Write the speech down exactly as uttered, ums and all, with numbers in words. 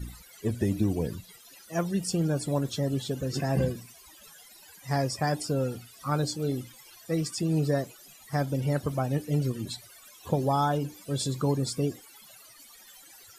if they do win. Every team that's won a championship has had a has had to honestly face teams that have been hampered by injuries. Kawhi versus Golden State.